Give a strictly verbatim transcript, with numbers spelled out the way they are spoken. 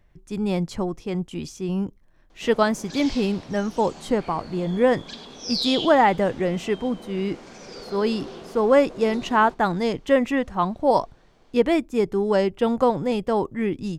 今年秋天举行。事关习近平能否确保连任，以及未来的人事布局，所以所谓严查党内政治团伙，也被解读为中共内斗日益